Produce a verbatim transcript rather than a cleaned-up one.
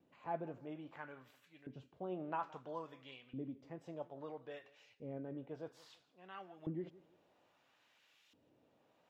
habit of maybe kind of, you know, just playing not to blow the game, maybe tensing up a little bit. And I mean, because it's, you know, when you're